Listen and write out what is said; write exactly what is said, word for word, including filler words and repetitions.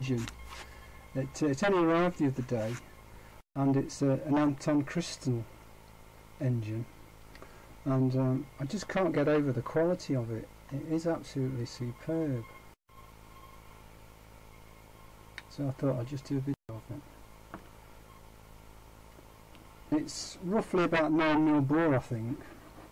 It, it only arrived the other day, and it's uh, an Anton Crystal engine, and um, I just can't get over the quality of it. It is absolutely superb. So I thought I'd just do a video of it. It's roughly about nine mil bore, I think,